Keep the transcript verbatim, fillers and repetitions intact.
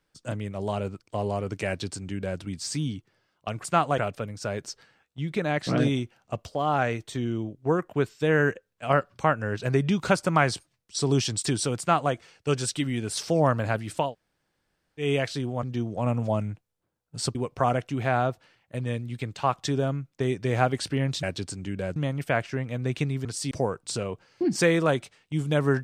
I mean, a lot of a lot of the gadgets and doodads we see on, it's not like crowdfunding sites. You can actually right. apply to work with their art partners, and they do customize solutions too. So it's not like they'll just give you this form and have you follow. They actually want to do one-on-one, so what product you have, and then you can talk to them. They they have experience in gadgets and doodads manufacturing, and they can even support. So hmm. say like you've never